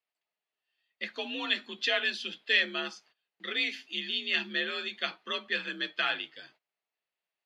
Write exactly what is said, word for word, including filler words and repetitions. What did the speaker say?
Es común escuchar en sus temas riffs y líneas melódicas propias de Metallica.